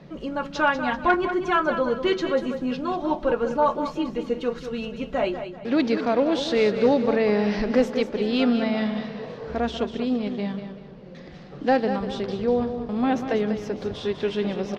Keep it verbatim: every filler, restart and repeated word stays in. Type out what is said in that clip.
І навчання. Пані Тетяна Долетичева зі Сніжного перевезла усіх десятьох своїх дітей. Люди хороші, добрі, гостеприємні, хорошо прийняли, дали нам житло. Ми залишаємося тут жити вже не возвращаємося.